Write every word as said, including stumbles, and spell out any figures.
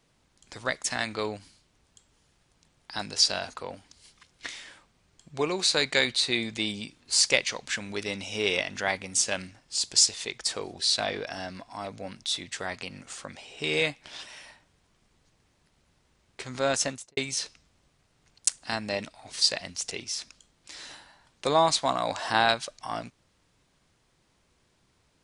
the rectangle and the circle. We'll also go to the sketch option within here and drag in some specific tools. So um, I want to drag in from here, convert entities, and then offset entities. The last one I'll have, I'm